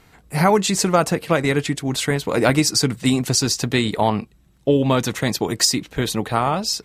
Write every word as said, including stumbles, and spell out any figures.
How would you sort of articulate the attitude towards transport? I guess it's sort of the emphasis to be on all modes of transport except personal cars.